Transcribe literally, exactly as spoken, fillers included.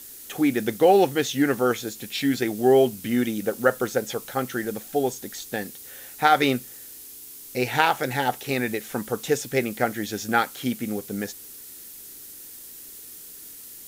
tweeted, "The goal of Miss Universe is to choose a world beauty that represents her country to the fullest extent. Having a half and half candidate from participating countries is not keeping with the Miss."